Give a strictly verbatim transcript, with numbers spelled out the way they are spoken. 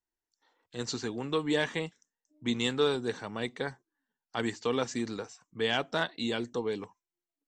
En su segundo viaje, viniendo desde Jamaica, avistó las islas Beata y Alto Belo.